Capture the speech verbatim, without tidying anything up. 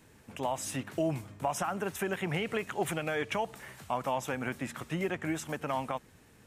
Entlassung um. Was ändert es vielleicht im Hinblick auf einen neuen Job? Auch das wollen wir heute diskutieren. Grüß euch miteinander.